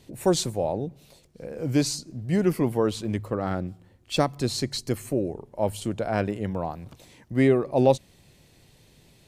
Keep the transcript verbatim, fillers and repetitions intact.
First of all, uh, this beautiful verse in the Quran, chapter sixty-four of Surah Ali Imran, where Allah